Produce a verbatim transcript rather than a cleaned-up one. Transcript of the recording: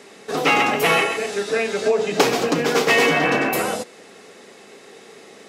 Get your train before she sits in there.